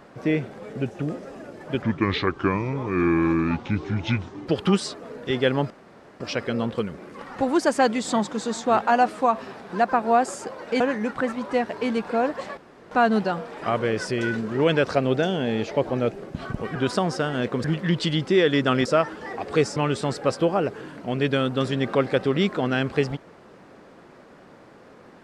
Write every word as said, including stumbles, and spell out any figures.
De tout, de tout un chacun, euh, qui est utile pour tous et également pour chacun d'entre nous. Pour vous, ça, ça a du sens, que ce soit à la fois la paroisse, et le presbytère et l'école, pas anodin. Ah ben c'est loin d'être anodin et je crois qu'on a de sens. Hein, comme l'utilité, elle est dans les ça. Après, c'est dans le sens pastoral. On est dans une école catholique, on a un presbytère.